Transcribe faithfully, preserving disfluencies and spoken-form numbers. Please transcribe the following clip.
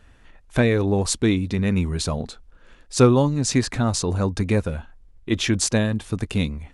fail or speed in any result. So long as his castle held together, it should stand for the king.